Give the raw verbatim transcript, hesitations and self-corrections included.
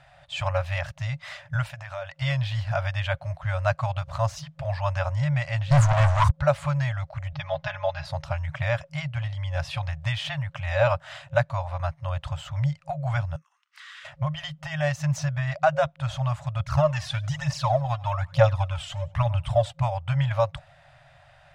Sur la V R T, le fédéral et Engie avaient déjà conclu un accord de principe en juin dernier, mais Engie voulait voir plafonner le coût du démantèlement des centrales nucléaires et de l'élimination des déchets nucléaires. L'accord va maintenant être soumis au gouvernement. Mobilité, la S N C B adapte son offre de train dès ce dix décembre dans le cadre de son plan de transport deux mille vingt-trois.